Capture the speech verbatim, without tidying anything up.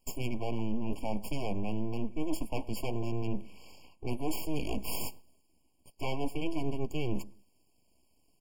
til nogle karakterer, men man bygger sig faktisk selv, men man kan også se, at der er i hvert fald ikke andet end del